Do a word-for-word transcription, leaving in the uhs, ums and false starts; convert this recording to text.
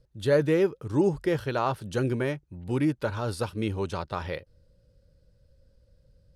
جے دیو روح کے خلاف جنگ میں بری طرح زخمی ہو جاتا ہے۔